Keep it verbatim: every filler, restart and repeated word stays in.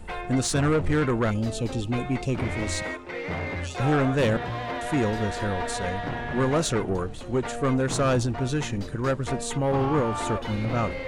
In the center appeared a round, such as might be taken from the sun. Here and there, field, as heralds say, were lesser orbs, which from their size and position could represent smaller worlds circling about it.